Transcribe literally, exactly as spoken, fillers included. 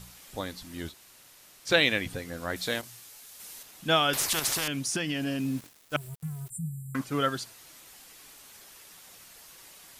playing some music. Saying anything then, right, Sam? No, it's just him singing and to whatever's.